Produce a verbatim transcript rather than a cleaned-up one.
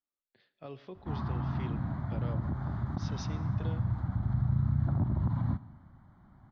El focus del film, però, se centra